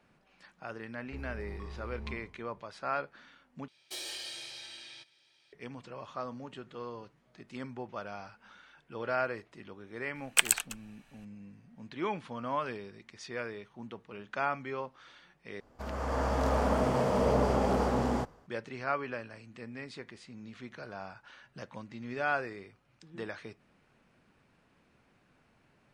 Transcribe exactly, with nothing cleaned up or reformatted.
adrenalina de, de saber qué, qué va a pasar. Much- Hemos trabajado mucho todo este tiempo para lograr este, lo que queremos, que es un, un, un triunfo, ¿no? De, de que sea de Juntos por el Cambio. Eh, Beatriz Ávila en la Intendencia, que significa la, la continuidad de, de la gestión.